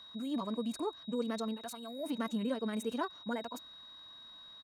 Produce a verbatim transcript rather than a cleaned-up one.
दुई भवनको बीचको डोरीमा जमिनबाट सयौं फिट माथि हिँडिरहेको मानिस देखेर मलाई त